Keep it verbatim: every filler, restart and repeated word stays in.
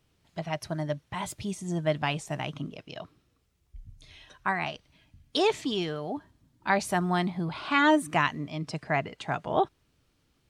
But that's one of the best pieces of advice that I can give you. All right. If you are someone who has gotten into credit trouble,